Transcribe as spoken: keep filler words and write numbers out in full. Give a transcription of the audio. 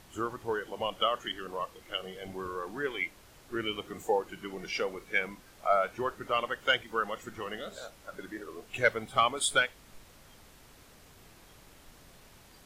Observatory at Lamont Dougherty here in Rockland County, and we're uh, really, really looking forward to doing the show with him. Uh, George Bogdanovic, thank you very much for joining us. Yeah, happy to be here, Lou. Kevin Thomas, thank